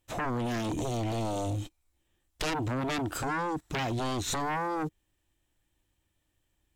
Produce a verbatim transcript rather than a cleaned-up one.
ผู้ใหญ่เอลีท่านผู้นั้นคือพระเยซู